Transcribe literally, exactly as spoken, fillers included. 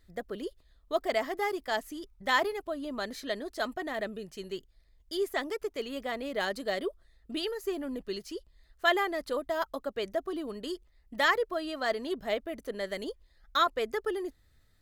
పెద్దపులి, ఒక రహదారి కాసి, దారినపోయే మనుషులను చంపనారంభించింది. ఈ సంగతి తెలియగానే రాజుగారు, భీమసేనుణ్ణి పిలిచి, ఫలానా చోట ఒక పెద్దపులి ఉండి, దారిపోయేవారిని భయపెడుతున్నదనీ, ఆ పెద్దపులిని